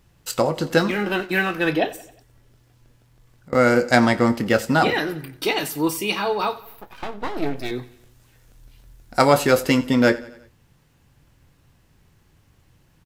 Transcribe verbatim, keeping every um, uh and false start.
started them. You're not gonna, you're not gonna guess? Uh, am I going to guess now? Yeah, guess. We'll see how, how, how well you do. I was just thinking that